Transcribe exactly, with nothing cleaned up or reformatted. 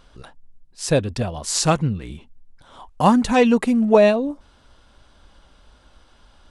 said Adela suddenly. "Aren't I looking well?"